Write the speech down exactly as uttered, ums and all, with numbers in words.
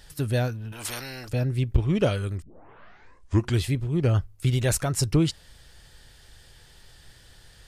werden, werden wie Brüder irgendwie. Wirklich wie Brüder. Wie die das Ganze durch...